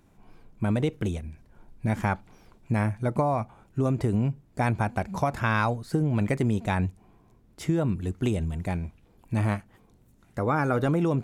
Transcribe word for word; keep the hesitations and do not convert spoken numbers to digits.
มันไม่ได้เปลี่ยนนะครับนะแล้วก็รวมถึงการผ่าตัดข้อเท้าซึ่งมันก็จะมีการเชื่อมหรือเปลี่ยนเหมือนกันนะฮะแต่ว่าเราจะไม่รวม